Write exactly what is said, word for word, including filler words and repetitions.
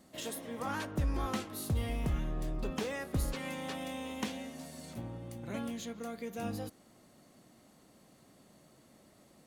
Якщо співатиму пісні, тобі пісні. Раніше прокидався